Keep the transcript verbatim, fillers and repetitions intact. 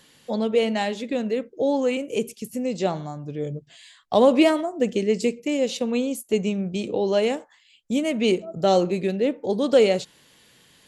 Ona bir enerji gönderip o olayın etkisini canlandırıyorum. Ama bir yandan da gelecekte yaşamayı istediğim bir olaya yine bir dalga gönderip onu da yaş